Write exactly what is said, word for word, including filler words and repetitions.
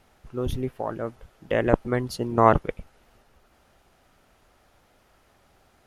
Closely followed developments in Norway.